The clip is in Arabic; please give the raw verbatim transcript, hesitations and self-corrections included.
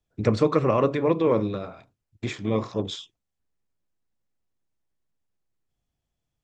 انت بتفكر في الحوارات دي برضو ولا مفيش في دماغك خالص؟